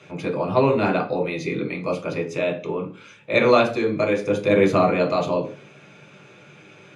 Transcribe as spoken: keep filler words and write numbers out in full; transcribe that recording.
Onko se, että on halunnut nähdä omin silmin, koska sitten se, että tuun erilaisista ympäristöistä, eri sarjatasolla,